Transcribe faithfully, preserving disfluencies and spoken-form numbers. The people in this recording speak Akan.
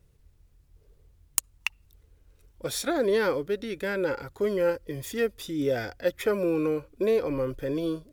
Ɔsraani a obedii Ghana akonnwa mfe pii a atwa mu no ne ɔmampanin